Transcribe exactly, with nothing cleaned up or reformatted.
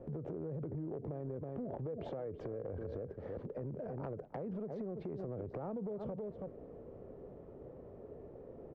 Dat uh, heb ik nu op mijn uh, Poeg-website uh, gezet. En uh, aan het eind van het singeltje is dan een reclameboodschap.